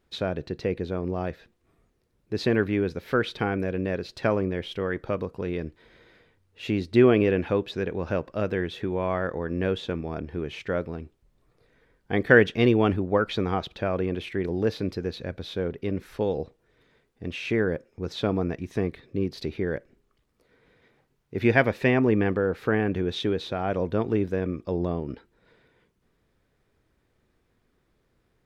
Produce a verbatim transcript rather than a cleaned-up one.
decided to take his own life. This interview is the first time that Annette is telling their story publicly, and she's doing it in hopes that it will help others who are or know someone who is struggling. I encourage anyone who works in the hospitality industry to listen to this episode in full and share it with someone that you think needs to hear it. If you have a family member or friend who is suicidal, don't leave them alone.